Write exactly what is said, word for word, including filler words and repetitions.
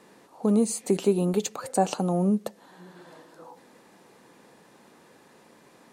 Хүний сэтгэлийг ингэж багцаалах нь үүнд